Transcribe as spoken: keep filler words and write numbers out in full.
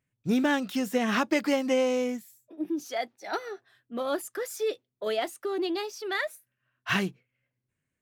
にまんきゅうせんはっぴゃくえんです。社長、もう少しお安くお願いします。はい。